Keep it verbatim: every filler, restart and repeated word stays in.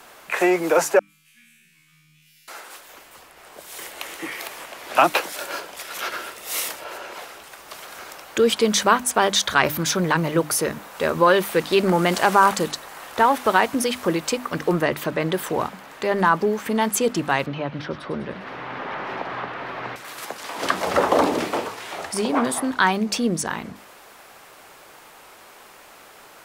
kriegen, dass der ab. Durch den Schwarzwald streifen schon lange Luchse. Der Wolf wird jeden Moment erwartet. Darauf bereiten sich Politik und Umweltverbände vor. Der NABU finanziert die beiden Herdenschutzhunde. Sie müssen ein Team sein.